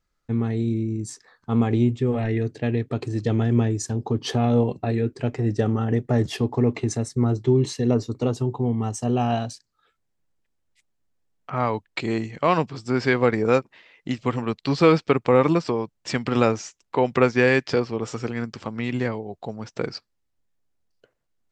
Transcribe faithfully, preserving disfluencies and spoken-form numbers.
de maíz amarillo, hay otra arepa que se llama de maíz sancochado, hay otra que se llama arepa de chocolo, que esa es más dulce, las otras son como más saladas. Ah, ok. Ah, no, pues entonces sí hay variedad. Y por ejemplo, ¿tú sabes prepararlas o siempre las compras ya hechas o las hace alguien en tu familia o cómo está eso?